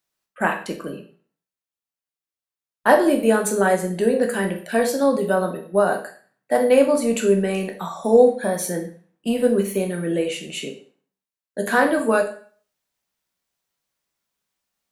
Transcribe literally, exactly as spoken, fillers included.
practically. I believe the answer lies in doing the kind of personal development work that enables you to remain a whole person even within a relationship. The kind of work